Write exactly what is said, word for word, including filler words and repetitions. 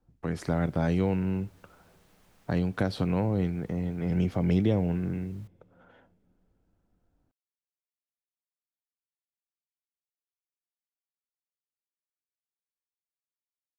Pues la verdad hay un, hay un caso, ¿no? En, en, en mi familia, un,